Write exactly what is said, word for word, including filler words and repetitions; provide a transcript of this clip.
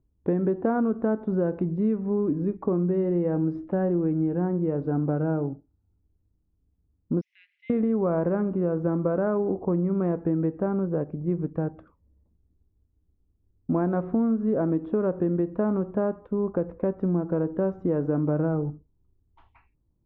Pembe tano tatu za kijivu ziko mbele ya mstari wenye rangi ya zambarau. Mstari wa rangi ya zambarau uko nyuma ya pembe tano za kijivu tatu. Mwanafunzi amechora pembe tano tatu katikati mwa karatasi ya zambarau.